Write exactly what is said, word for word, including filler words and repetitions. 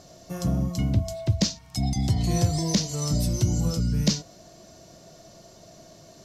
Can't hold on to what been